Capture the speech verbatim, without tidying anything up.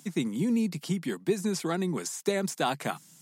Everything you need to keep your business running with Stamps dot com.